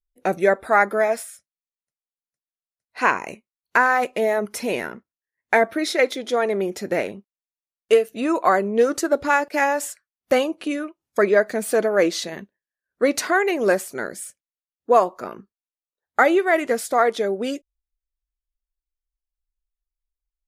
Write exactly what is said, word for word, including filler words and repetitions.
of your progress? Hi, I am Tam. I appreciate you joining me today. If you are new to the podcast, thank you for your consideration. Returning listeners, welcome. Are you ready to start your week?